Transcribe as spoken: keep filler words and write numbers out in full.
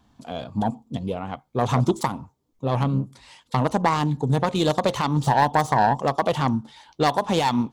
เอ่อม็อบอย่างเดียวนะครับเราทำทุกฝั่งเราทำฝั่งรัฐบาลกลุ่มไทยพรรคดีเราก็ไปทำสอปสเราก็ไปทำเราก็พยายาม